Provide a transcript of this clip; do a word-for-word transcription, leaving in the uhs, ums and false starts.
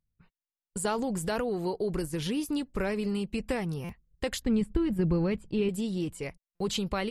Залог здорового образа жизни – правильное питание, так что не стоит забывать и о диете. Очень полезно